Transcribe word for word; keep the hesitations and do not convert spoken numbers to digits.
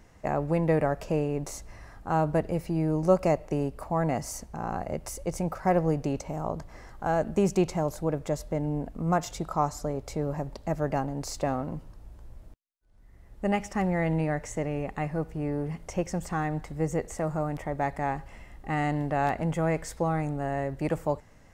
uh, windowed arcades. Uh, but if you look at the cornice, uh, it's, it's incredibly detailed. Uh, these details would have just been much too costly to have ever done in stone. The next time you're in New York City, I hope you take some time to visit Soho and Tribeca and uh, enjoy exploring the beautiful